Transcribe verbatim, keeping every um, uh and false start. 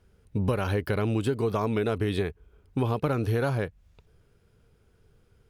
براہ کرم مجھے گودام میں نہ بھیجیں۔ وہاں پر اندھیرا ہے۔